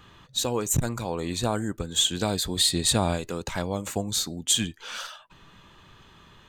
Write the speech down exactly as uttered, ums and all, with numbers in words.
稍微参考了一下日本时代所写下来的台湾风俗志，